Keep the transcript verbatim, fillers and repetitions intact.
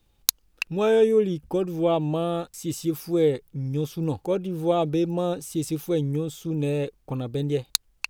Moi Côte d'Ivoire ma siesie fue nyosu no. Côte d'Ivoire be ma siesie fue nyosu ne kona bendia.